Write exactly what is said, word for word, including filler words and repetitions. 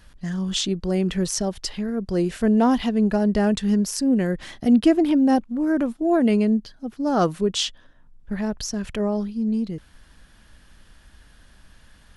Now she blamed herself terribly for not having gone down to him sooner and given him that word of warning and of love which, perhaps, after all, he needed.